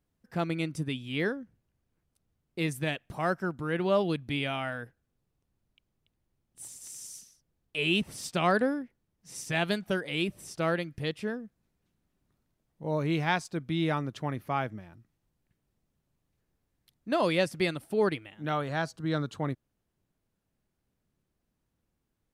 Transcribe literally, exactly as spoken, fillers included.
coming into the year is that Parker Bridwell would be our eighth starter, seventh or eighth starting pitcher. Well, he has to be on the twenty-five man. No, he has to be on the forty man. No, he has to be on the twenty.